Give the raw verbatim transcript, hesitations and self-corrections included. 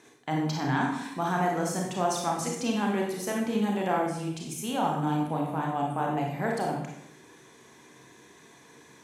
antenna. Mohammed listened to us from sixteen hundred to seventeen hundred hours U T C on nine point five one five megahertz on